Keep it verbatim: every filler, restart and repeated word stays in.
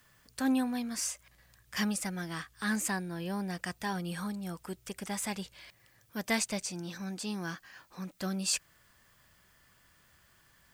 当に思います。神様がアンさんのような方を日本に送ってくださり、私たち日本人は本当に